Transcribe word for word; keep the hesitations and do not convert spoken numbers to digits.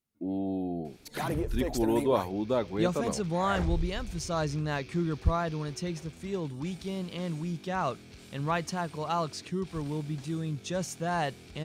o tricolor do Arruda aguenta. The offensive line will be emphasizing that Cougar pride when it takes the field week in and week out, and right tackle Alex Cooper will be doing just that.